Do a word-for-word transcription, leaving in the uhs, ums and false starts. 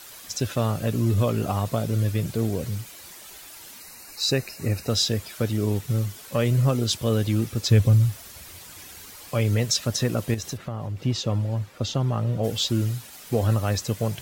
for at udholde arbejdet med vinterurten. Sæk efter sæk får de åbnet, og indholdet spreder de ud på tæpperne. Og imens fortæller bedstefar om de somre for så mange år siden, hvor han rejste rundt